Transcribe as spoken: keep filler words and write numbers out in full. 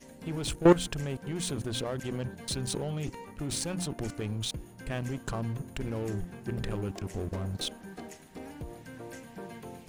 He was forced to make use of this argument, since only through sensible things can we come to know intelligible ones.